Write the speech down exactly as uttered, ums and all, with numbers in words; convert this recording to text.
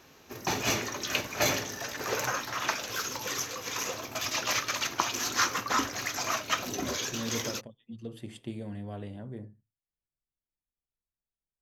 मेरे पापा मतलब सिक्सटी के होने वाले हैं अभी।